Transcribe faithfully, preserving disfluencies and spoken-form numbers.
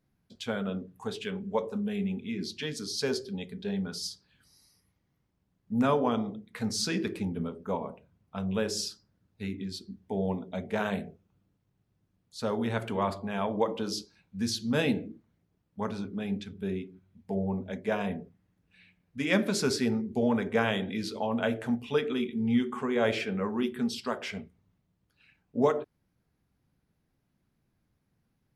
to turn and question what the meaning is. Jesus says to Nicodemus, no one can see the kingdom of God unless he is born again. So we have to ask now, what does this mean? What does it mean to be born again? The emphasis in born again is on a completely new creation, a reconstruction. What